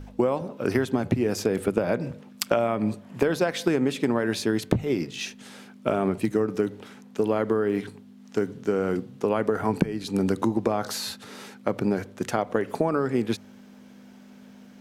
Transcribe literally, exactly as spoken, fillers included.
Well, here's my P S A for that. Um, there's actually a Michigan Writer Series page. Um, if you go to the, the library, the, the, the library homepage, and then the Google box up in the, the top right corner, you just